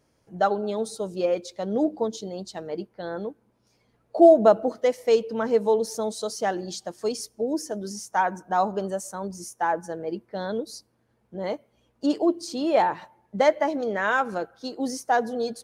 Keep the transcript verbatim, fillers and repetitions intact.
da União Soviética no continente americano. Cuba, por ter feito uma revolução socialista, foi expulsa dos estados, da Organização dos Estados Americanos, né? E o T I A R determinava que os Estados Unidos